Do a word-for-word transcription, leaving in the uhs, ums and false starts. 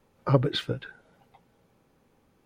Abbotsford.